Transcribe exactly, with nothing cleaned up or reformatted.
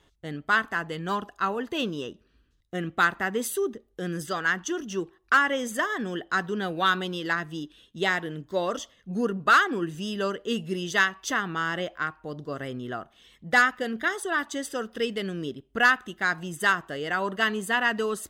în partea de nord a Olteniei. În partea de sud, în zona Giurgiu, arezanul adună oamenii la vii, iar în Gorj, gurbanul viilor e grija cea mare a podgorenilor. Dacă în cazul acestor trei denumiri, practica vizată era organizarea de o